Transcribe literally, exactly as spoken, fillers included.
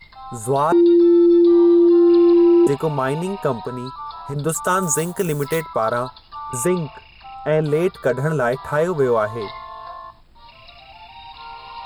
ज़्वार जेको mining company Hindustan zinc limited पारां zinc ऐं लेड कढण लाइ ठाहियो वियो आहे।